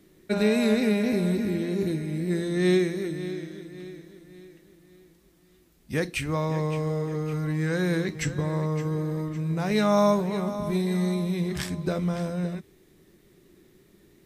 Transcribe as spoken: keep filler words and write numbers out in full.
یک بار یک بار نیاویختمت